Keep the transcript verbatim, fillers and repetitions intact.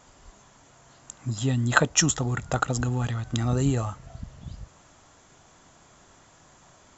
я не хочу с тобой так разговаривать мне надоело